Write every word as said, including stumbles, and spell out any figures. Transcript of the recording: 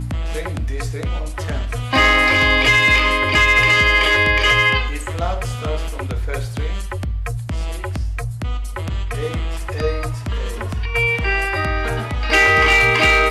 Playing this thing on tenth. E flat starts from the first string. Six, eight, eight, eight.